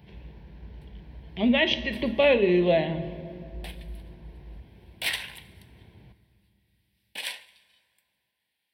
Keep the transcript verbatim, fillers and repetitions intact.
Значит, ты тупорылая.